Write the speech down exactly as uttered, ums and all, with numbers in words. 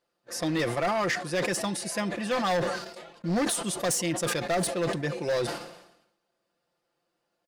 que são nevrálgicos, é a questão do sistema prisional. Muitos dos pacientes afetados pela tuberculose